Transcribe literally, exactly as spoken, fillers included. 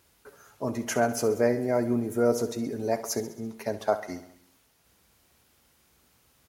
und die Transylvania University in Lexington, Kentucky.